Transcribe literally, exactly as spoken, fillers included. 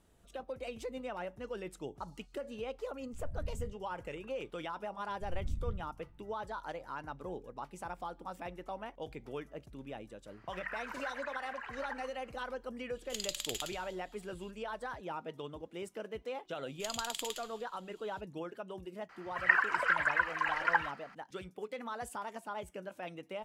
उसका कोई टेंशन ही नहीं है भाई अपने को, लेट्स गो। अब दिक्कत ये है कि हम इन सब का कैसे जुगाड़ करेंगे। तो यहाँ पे हमारा आजा रेडस्टोन, यहाँ पे तू आजा, अरे आना ब्रो, और बाकी सारा फालतू मास फेंक देता हूँ मैं। ओके गोल्ड तू भी आई जा, चल ओके पैंट भी आ गई। तो हमारे यहाँ पे पूरा नेदरराइट कार्बन कंप्लीट हो चुका है, लेट्स गो। अभी यहाँ पे लैपिस लजुली आजा, यहाँ पे दोनों को प्लेस कर देते हैं। चलो ये हमारा सॉर्ट आउट हो गया। अब मेरे को यहाँ पे गोल्ड का ब्लॉक दिख रहा है, तू आजा, इसको मैं डायरेक्ट यहाँ पे अपना जो इंपोर्टेंट माल है सारा का सारा इसके अंदर फेंक देते हैं।